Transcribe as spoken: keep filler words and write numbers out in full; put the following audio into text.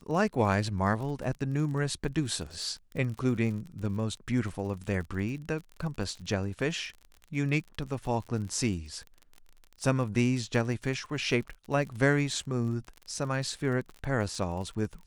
likewise marveled at the numerous Pedusas, including the most beautiful of their breed, the compass jellyfish, unique to the Falkland Seas. Some of these jellyfish were shaped like very smooth, semi-spheric parasols with